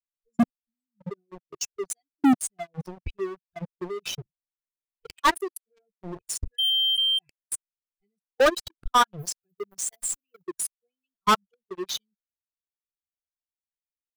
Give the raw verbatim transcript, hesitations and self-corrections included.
which present themselves in pure calculation. It has its world from external effects, and is forced upon us by the necessity of explaining observation